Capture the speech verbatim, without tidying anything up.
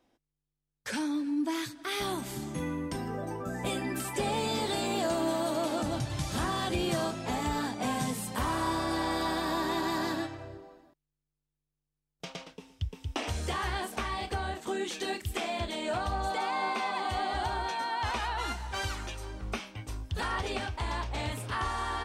Komm, wach auf in Stereo, Radio R S A. Das Allgäu-Frühstück Stereo. Radio R S A.